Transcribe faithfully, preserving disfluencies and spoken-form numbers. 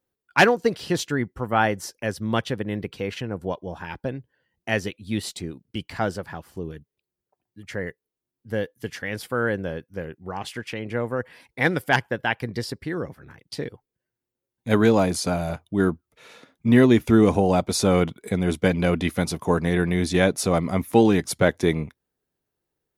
I don't think history provides as much of an indication of what will happen as it used to because of how fluid the tra- the the transfer and the the roster changeover, and the fact that that can disappear overnight too. I realize uh, we're nearly through a whole episode and there's been no defensive coordinator news yet, so I'm I'm fully expecting